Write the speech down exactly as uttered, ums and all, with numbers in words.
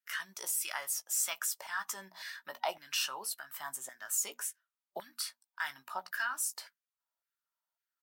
Bekannt ist sie als Sexpertin mit eigenen Shows beim Fernsehsender Six und einem Podcast